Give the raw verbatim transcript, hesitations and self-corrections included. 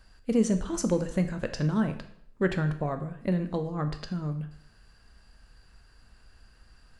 "It is impossible to think of it tonight," returned Barbara in an alarmed tone.